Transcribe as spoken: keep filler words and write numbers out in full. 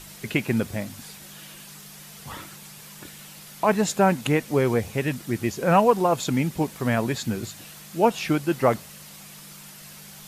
a kick in the pants. I just don't get where we're headed with this, and I would love some input from our listeners. What should the drug